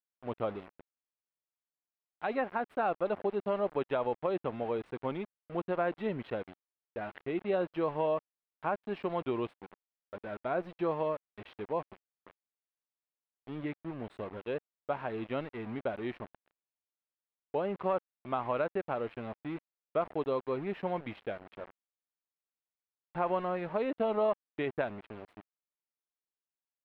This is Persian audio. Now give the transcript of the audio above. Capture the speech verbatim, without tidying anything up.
مطالعه کنید. اگر حدس اول خودتان را با جوابهایتان مقایسه کنید، متوجه می‌شوید در خیلی از جاها حدس شما درست بود و در بعضی جاها اشتباه بود. این یک جور مسابقه و هیجان علمی برای شما. با این کار مهارت فراشناسی و خودآگاهی شما بیشتر می‌شود. توانایی‌هایتان را بهتر می‌شناسید.